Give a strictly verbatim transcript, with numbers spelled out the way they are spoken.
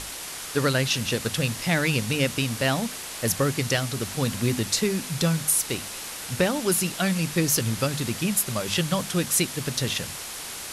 The relationship between Parry and Mia Ben Bell has broken down to the point where the two don't speak. Bell was the only person who voted against the motion not to accept the petition.